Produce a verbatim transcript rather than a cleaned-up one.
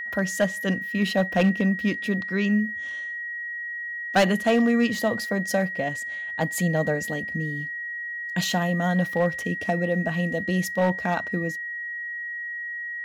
persistent fuchsia pink and putrid green. By the time we reached Oxford Circus, I'd seen others like me. A shy man of forty cowering behind a baseball cap who was